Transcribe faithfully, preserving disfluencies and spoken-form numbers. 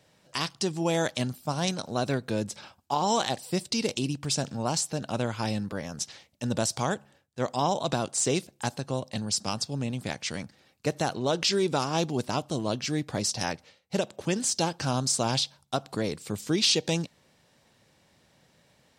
activewear, and fine leather goods, all at fifty to eighty percent less than other high-end brands. And the best part? They're all about safe, ethical, and responsible manufacturing. Get that luxury vibe without the luxury price tag. Hit up quince.com slash upgrade for free shipping.